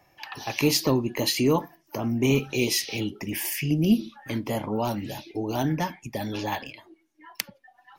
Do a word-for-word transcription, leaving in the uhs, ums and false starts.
Aquesta ubicació també és el trifini entre Ruanda, Uganda i Tanzània.